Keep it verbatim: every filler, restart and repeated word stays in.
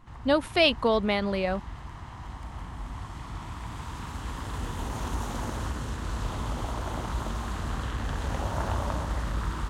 No fake, Old Man Leo.